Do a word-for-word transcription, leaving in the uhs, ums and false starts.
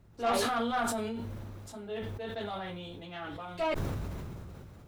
แล้วฉันล่ะฉันฉันได้ได้เป็นอะไรนี้ในงานบ้าง